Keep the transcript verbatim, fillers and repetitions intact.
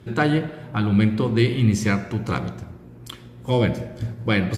detalle al momento de iniciar tu trámite. ¿Cómo ven? Bueno, pues